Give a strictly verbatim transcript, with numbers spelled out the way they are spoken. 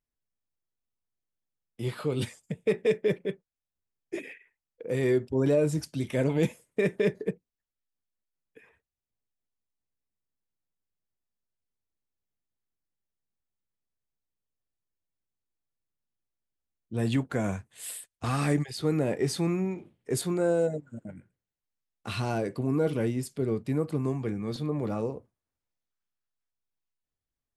Híjole. Eh, ¿podrías explicarme? La yuca. Ay, me suena. Es un, es una, ajá, como una raíz, pero tiene otro nombre, ¿no? Es un morado.